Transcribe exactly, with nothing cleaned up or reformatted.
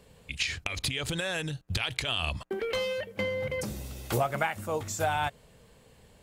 of T F N N dot com. Welcome back, folks. Uh